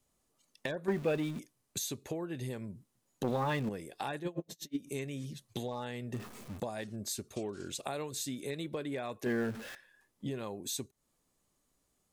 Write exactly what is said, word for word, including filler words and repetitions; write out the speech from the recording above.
everybody supported him blindly. I don't see any blind Biden supporters. I don't see anybody out there, you know, supporting